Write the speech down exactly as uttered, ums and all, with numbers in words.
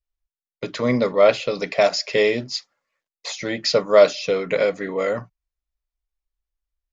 Between the rush of the cascades, streaks of rust showed everywhere.